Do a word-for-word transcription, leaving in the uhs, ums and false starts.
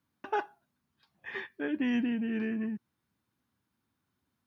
เฮ้ยดีดีดีดีดี